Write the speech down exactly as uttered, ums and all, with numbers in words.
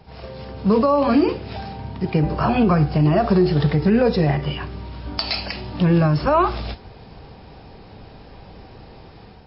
무거운 이렇게 무거운 거 있잖아요. 그런 식으로 이렇게 눌러줘야 돼요. 눌러서